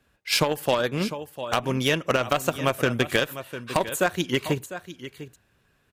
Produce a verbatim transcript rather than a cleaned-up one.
Show folgen, Show folgen abonnieren oder abonnieren was auch immer für ein Begriff. Begriff. Hauptsache, ihr kriegt... Hauptsache, ihr kriegt